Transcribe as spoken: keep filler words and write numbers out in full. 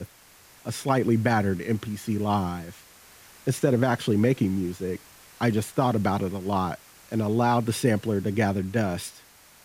a slightly battered M P C live. Instead of actually making music, I just thought about it a lot and allowed the sampler to gather dust